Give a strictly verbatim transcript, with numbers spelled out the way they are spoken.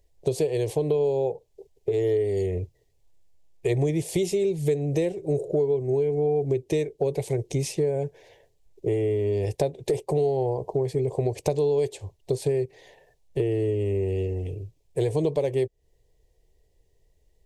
Entonces, en el fondo, eh, es muy difícil vender un juego nuevo, meter otra franquicia. Eh, está, es como, ¿cómo decirlo? Como que está todo hecho. Entonces, eh, en el fondo, para que